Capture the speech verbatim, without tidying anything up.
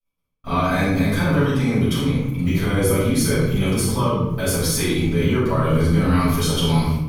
uh, and and kind of everything in between. Because, like you said, you know, this club S F C that you're a part of has been around for such a long